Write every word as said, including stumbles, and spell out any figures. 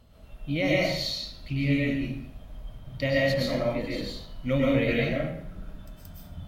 Yes, clearly. That's an obvious no brainer.